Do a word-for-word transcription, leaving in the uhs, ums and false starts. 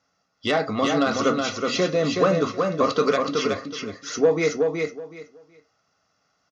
Jak można, Jak można zrobić siedem błędów ortograficznych w słowie, słowie